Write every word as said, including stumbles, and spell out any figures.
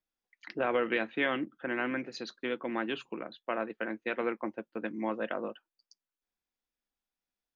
La abreviación generalmente se escribe con mayúsculas para diferenciarlo del concepto de moderador.